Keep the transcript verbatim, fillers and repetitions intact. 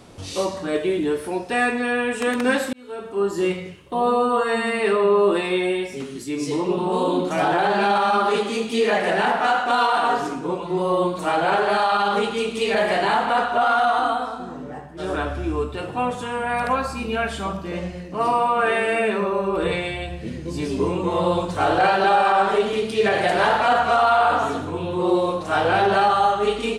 Auprès d'une fontaine, je me suis reposé. Ohé, ohé, zim boum boum, tralala, ritiki la cana papa. Zim boum boum, tralala, ritiki la cana papa. Sur la plus haute branche, un rossignol chantait. Ohé, ohé, zim boum boum, tralala, ritiki la cana papa. Zim boum boum, tralala, ritiki.